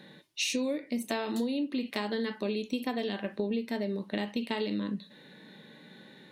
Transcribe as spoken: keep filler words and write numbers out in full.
Schur estaba muy implicado en la política de la República Democrática Alemana.